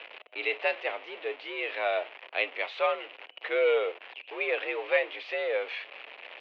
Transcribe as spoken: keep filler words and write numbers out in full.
Il est interdit de dire euh, à une personne que, oui, Réhouven, tu sais, euh,